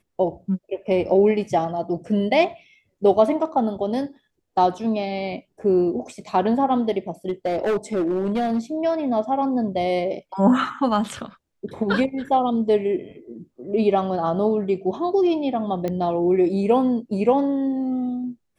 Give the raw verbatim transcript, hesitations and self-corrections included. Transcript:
어, 음, 이렇게 어울리지 않아도. 근데 너가 생각하는 거는 나중에 그 혹시 다른 사람들이 봤을 때, 어, 쟤 오 년, 십 년이나 살았는데 어, 맞아. 독일 사람들이랑은 안 어울리고 한국인이랑만 맨날 어울려. 이런, 이런